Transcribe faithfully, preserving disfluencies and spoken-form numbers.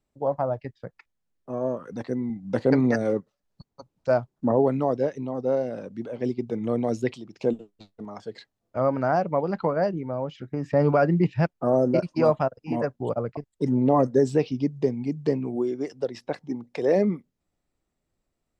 واقف على كتفك. اه ده كان ده كان آه، بتاع ما هو النوع ده النوع ده بيبقى غالي جدا، اللي هو النوع الذكي اللي بيتكلم على فكرة. اه، ما انا عارف، ما بقول لك هو غالي، ما هوش رخيص يعني، وبعدين بيفهم اه ايه لا ما يقف على ما ايدك وعلى كتفك. النوع ده ذكي جدا جدا، وبيقدر يستخدم الكلام